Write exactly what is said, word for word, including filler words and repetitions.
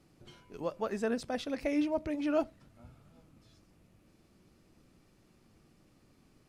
What, what is it? A special occasion? What brings you up?